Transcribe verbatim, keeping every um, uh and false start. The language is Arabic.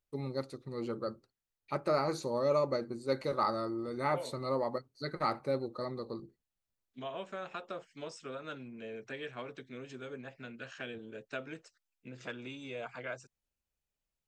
يكون من غير تكنولوجيا بجد. حتى العيال الصغيرة بقت بتذاكر على اللعب في اه سنة رابعة، بقت بتذاكر على التاب والكلام ده كله. ما اه فعلا حتى في مصر بدأنا نتجه الحوار التكنولوجي ده بإن إحنا ندخل التابلت، نخليه حاجة